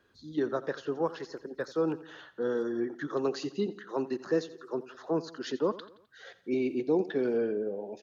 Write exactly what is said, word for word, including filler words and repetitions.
qui va percevoir chez certaines personnes euh, une plus grande anxiété, une plus grande détresse, une plus grande souffrance que chez d'autres. Et, et donc, euh,